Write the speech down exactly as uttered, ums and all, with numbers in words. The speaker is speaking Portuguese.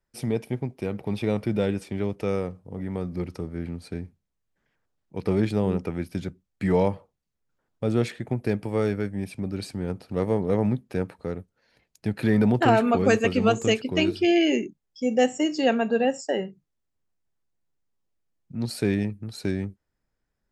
Crescimento vem com o tempo. Quando chegar na tua idade, assim, já vou estar alguém maduro, talvez, não sei. Ou talvez não, né? Sim. Talvez esteja pior. Mas eu acho que com o tempo vai, vai vir esse amadurecimento. Leva, leva muito tempo, cara. Tenho que ler ainda um montão Ah, de uma coisa, coisa fazer que um montão você de que tem coisa. que, que decidir amadurecer. Não sei, não sei.